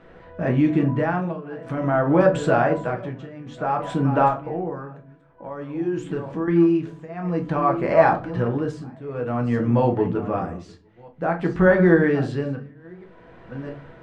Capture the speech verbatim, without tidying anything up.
Uh, you can download it from our website, d r james dobson dot org, or use the free Family Talk app to listen to it on your mobile device. Doctor Prager is in the